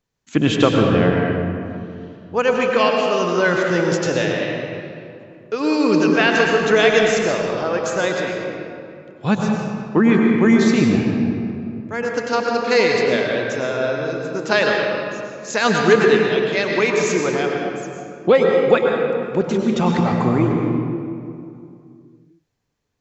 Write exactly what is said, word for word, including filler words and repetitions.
Finished up in there. What have we got for the Lurf things today? Ooh, the battle for Dragonskull. How exciting. What? Where are you, where are you seeing that? Right at the top of the page there. It's, uh, it's the title. It sounds riveting. I can't wait to see what happens. Wait, what? What did we talk about, Corey?